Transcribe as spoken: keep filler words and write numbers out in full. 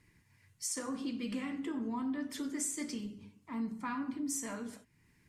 So he began to wander through the city and found himself